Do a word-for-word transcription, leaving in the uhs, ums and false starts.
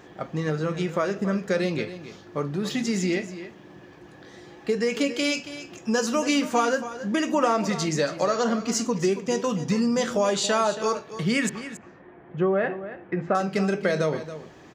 अपनी नज़रों की हिफाजत हम करेंगे। और दूसरी चीज़ ये कि देखें कि नज़रों की हिफाजत बिल्कुल आम सी चीज़ है, और अगर हम किसी को देखते हैं तो दिल में ख्वाहिशात और हिर्स जो है इंसान के अंदर पैदा होता है।